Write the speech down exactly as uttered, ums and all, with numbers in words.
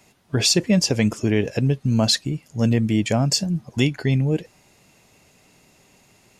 Recipients have included Edmund Muskie, Lyndon B. Johnson, Lee Greenwood,